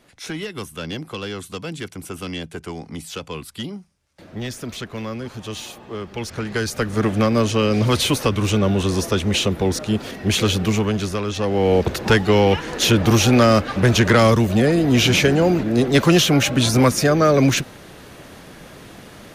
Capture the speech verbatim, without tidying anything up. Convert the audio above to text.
Czy jego zdaniem Kolejorz zdobędzie w tym sezonie tytuł mistrza Polski? Nie jestem przekonany, chociaż polska liga jest tak wyrównana, że nawet szósta drużyna może zostać mistrzem Polski. Myślę, że dużo będzie zależało od tego, czy drużyna będzie grała równiej niż jesienią. Nie, niekoniecznie musi być wzmacniana, ale musi